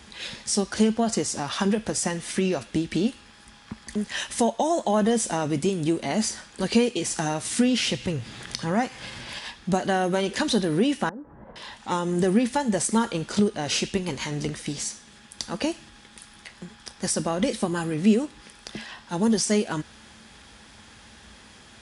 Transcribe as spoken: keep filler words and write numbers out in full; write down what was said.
So ClearPos is uh, one hundred percent free of B P. For all orders uh, within U S, okay, it's uh, free shipping, all right? But uh, when it comes to the refund, um, the refund does not include uh, shipping and handling fees, okay? That's about it for my review. I want to say um,